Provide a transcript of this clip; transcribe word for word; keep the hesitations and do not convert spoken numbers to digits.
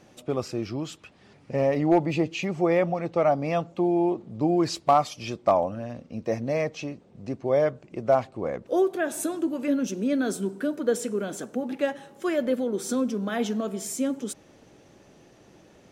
pela Sejusp, é, e o objetivo é monitoramento do espaço digital, né? Internet, Deep Web e Dark Web. Outra ação do governo de Minas no campo da segurança pública foi a devolução de mais de novecentos